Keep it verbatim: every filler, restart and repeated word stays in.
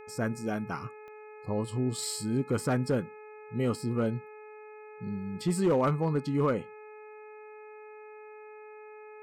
三支安打，投出十个三振，没有失分。嗯，其实有完封的机会。